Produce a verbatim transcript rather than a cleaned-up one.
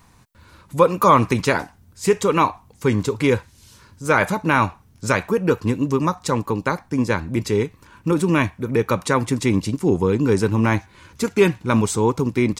Vẫn còn tình trạng siết chỗ nọ, phình chỗ kia. Giải pháp nào giải quyết được những vướng mắc trong công tác tinh giản biên chế? Nội dung này được đề cập trong chương trình Chính phủ với người dân hôm nay. Trước tiên là một số thông tin